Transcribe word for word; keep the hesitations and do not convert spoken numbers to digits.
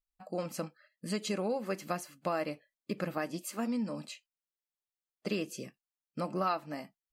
незнакомцам, зачаровывать вас в баре и проводить с вами ночь. Третье, но главное,